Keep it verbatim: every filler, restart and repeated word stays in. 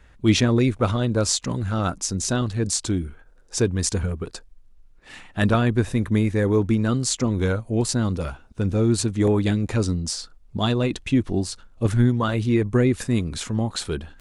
"We shall leave behind us strong hearts and sound heads too," said Mister Herbert. "And I bethink me there will be none stronger or sounder than those of your young cousins, my late pupils, of whom I hear brave things from Oxford.